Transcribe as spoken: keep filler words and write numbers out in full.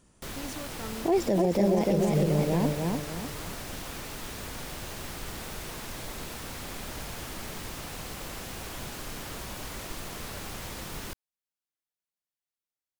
What is the weather like in Aurora?